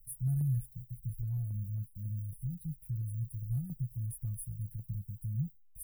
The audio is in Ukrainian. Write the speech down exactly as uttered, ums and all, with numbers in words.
нарешті оштрафували на двадцять мільйонів фунтів через витік даних, який стався декілька років тому.